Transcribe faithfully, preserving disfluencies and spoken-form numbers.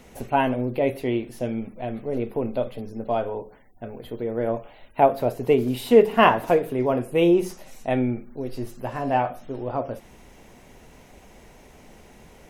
to plan, and we'll go through some um, really important doctrines in the Bible, um, which will be a real help to us to do. You should have, hopefully, one of these, um, which is the handout that will help us.